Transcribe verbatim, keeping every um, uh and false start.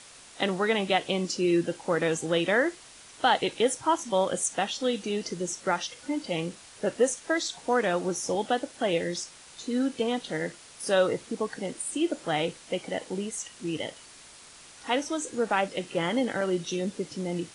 and we're going to get into the quartos later, but it is possible, especially due to this brushed printing, that this first quarto was sold by the players to Danter, so if people couldn't see the play, they could at least read it. Titus was revived again in early June fifteen ninety-four.